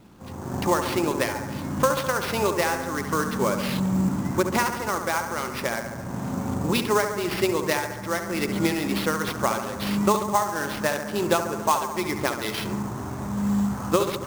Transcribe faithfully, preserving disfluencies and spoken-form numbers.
to our single dads. First, our single dads are referred to us. With passing our background check, we direct these single dads directly to community service projects, those partners that have teamed up with Father Figure Foundation. Those